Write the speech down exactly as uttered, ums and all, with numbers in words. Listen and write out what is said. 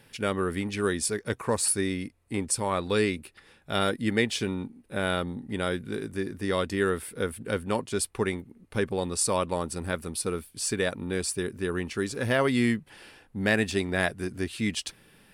number of injuries across the entire league. Uh, you mentioned, um, you know, the, the, the idea of, of, of not just putting people on the sidelines and have them sort of sit out and nurse their, their injuries. How are you managing that, the, the huge... T-